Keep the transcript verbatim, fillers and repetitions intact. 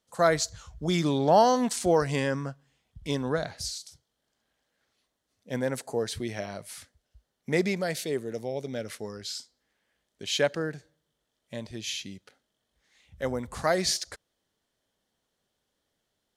Christ, we long for him in rest. And then, of course, we have maybe my favorite of all the metaphors, the shepherd and his sheep. And when Christ